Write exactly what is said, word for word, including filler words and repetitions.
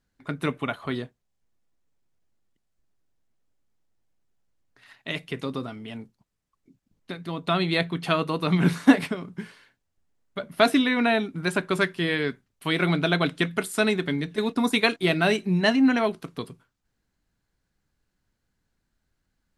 Encuentro pura joya. Es que Toto también. T- Como toda mi vida he escuchado Toto, en verdad. como- F- Fácil es una de esas cosas que podéis recomendarle a cualquier persona independiente de gusto musical y a nadie, nadie no le va a gustar Toto.